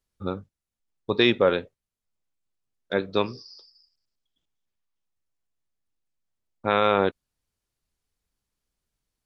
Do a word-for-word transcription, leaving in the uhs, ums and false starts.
হ্যাঁ, হতেই পারে। একদম। হ্যাঁ,